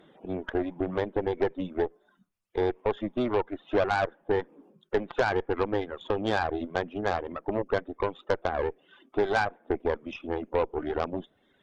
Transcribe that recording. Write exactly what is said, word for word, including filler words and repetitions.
incredibilmente negative. È positivo che sia l'arte, pensare perlomeno, sognare, immaginare, ma comunque anche constatare che l'arte che avvicina i popoli, la musica